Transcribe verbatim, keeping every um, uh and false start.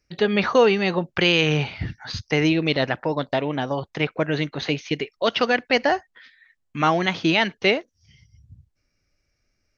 Entonces mi hobby me compré, no sé, te digo, mira, las puedo contar una, dos, tres, cuatro, cinco, seis, siete, ocho carpetas, más una gigante.